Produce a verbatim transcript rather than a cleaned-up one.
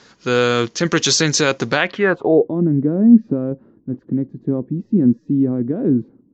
The temperature sensor at the back here, it's all on and going, so let's connect it to our P C and see how it goes.